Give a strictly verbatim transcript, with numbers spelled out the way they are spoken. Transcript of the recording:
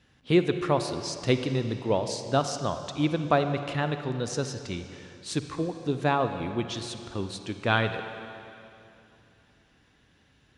Here the process taken in the gross does not, even by mechanical necessity, support the value which is supposed to guide it.